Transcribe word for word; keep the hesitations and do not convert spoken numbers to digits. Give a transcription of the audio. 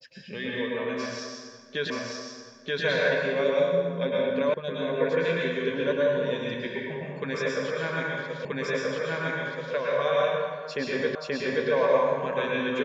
Es que yo digo, no es que, o sea, que, o sea, que yo hago con alguna persona y yo de verdad me identifico con, con esa persona, me gusta, con esa persona me gusta trabajar, siento que, siento que trabajo como alrededor de yo.